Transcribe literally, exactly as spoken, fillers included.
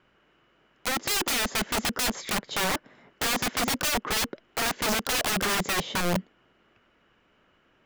Until there is a physical structure, there is a physical group or physical organization.